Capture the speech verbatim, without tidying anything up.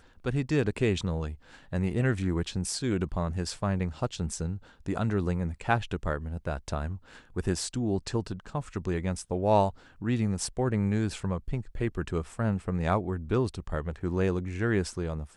but he did occasionally, and the interview which ensued upon his finding Hutchinson, the underling in the cash department at that time, with his stool tilted comfortably against the wall, reading the sporting news from a pink paper to a friend from the outward bills department who lay luxuriously on the